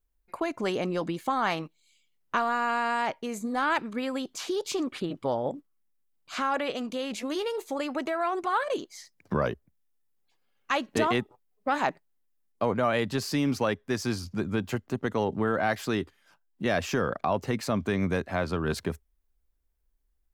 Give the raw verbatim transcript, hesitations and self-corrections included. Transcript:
quickly and you'll be fine, uh, is not really teaching people how to engage meaningfully with their own bodies. Right. I don't... It, it, go ahead. Oh, no, it just seems like this is the, the t- typical, we're actually, yeah, sure, I'll take something that has a risk of